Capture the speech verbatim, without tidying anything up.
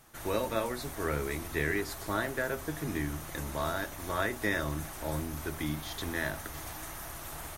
Twelve hours of rowing, Darius climbed out of the canoe and li- lied down on the beach to nap.